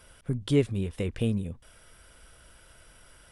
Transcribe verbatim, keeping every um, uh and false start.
Forgive me if they pain you.